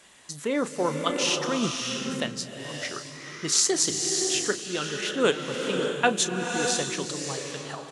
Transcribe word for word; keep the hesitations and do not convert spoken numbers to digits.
Therefore much stranger than defense and luxury. Necessities, strictly understood, are things absolutely essential to life and health.